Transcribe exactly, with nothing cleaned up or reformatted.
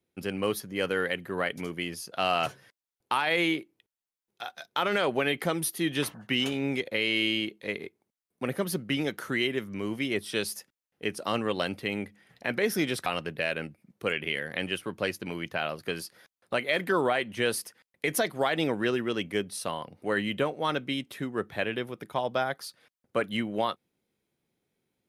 and most of the other Edgar Wright movies. Uh, I, I don't know, when it comes to just being a, a, when it comes to being a creative movie, it's just, it's unrelenting, and basically just Dawn of the Dead and put it here and just replace the movie titles. Because like Edgar Wright just, it's like writing a really, really good song where you don't want to be too repetitive with the callbacks, but you want